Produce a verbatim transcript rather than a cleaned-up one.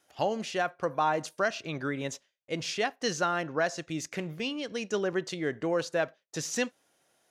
Home Chef provides fresh ingredients and chef-designed recipes conveniently delivered to your doorstep to simplify